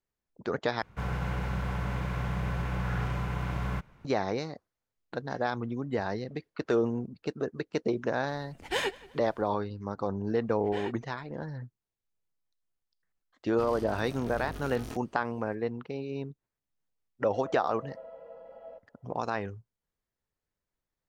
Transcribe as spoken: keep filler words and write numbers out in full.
tụi nó chở hàng dài á, đánh Aram mà như quýnh dài á, biết cái tường cái biết cái team đã đẹp rồi mà còn lên đồ biến thái nữa. Chưa bao giờ thấy con Garage nó lên full tăng mà lên cái đồ hỗ trợ luôn đấy, bỏ tay luôn.